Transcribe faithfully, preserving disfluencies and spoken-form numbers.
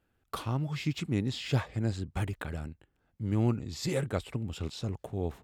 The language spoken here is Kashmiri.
خاموشی چھ میٲنس شاہ ہینس بٕڈِ كڈان ، میون زیر گژھنُك مسلسل خوف ۔